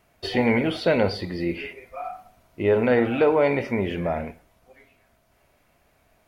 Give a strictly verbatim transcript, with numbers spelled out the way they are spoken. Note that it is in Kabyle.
Sin myussanen seg zik, yerna yella wayen i ten-ijemɛen.